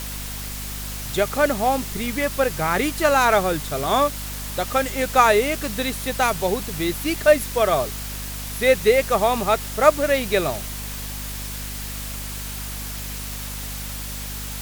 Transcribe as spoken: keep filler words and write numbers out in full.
जखन हम फ्रीवे पर गाड़ी चला रहल छलहुँ तखन एकाएक दृश्यता बहुत बेसी खसि पड़ल से देखि हम हतप्रभ रहि गेलहुँ।